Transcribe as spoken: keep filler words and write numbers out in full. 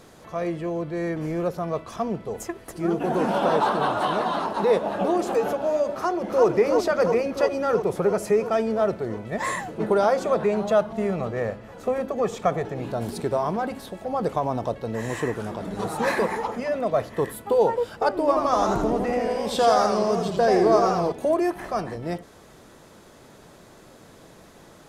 会場で三浦さんが噛むということをお伝えしてるんですね。で、どうしてそこを噛むと電車が電車になるとそれが正解になるというね、これ相性が電車っていうので、そういうところを仕掛けてみたんですけど、あまりそこまで噛まなかったんで面白くなかったですねというのが一つと、あとはまああのこの電車の自体はあの交流区間でね